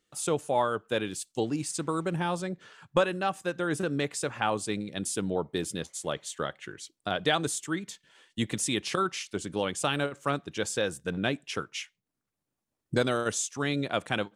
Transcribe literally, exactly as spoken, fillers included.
so far that it is fully suburban housing, but enough that there is a mix of housing and some more business-like structures. Uh, down the street, you can see a church. There's a glowing sign out front that just says the Night Church. Then there are a string of kind of